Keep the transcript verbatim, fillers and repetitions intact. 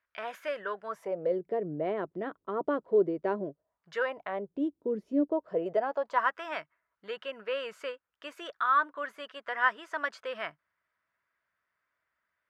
ऐसे लोगों से मिलकर मैं अपना आपा खो देता हूँ जो इन एंटीक कुर्सियों को खरीदना तो चाहते हैं, लेकिन वे इसे किसी आम कुर्सी की तरह ही समझते हैं।